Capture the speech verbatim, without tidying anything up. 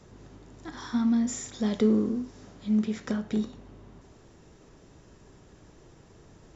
Hummus Ladoo and Beef Galbi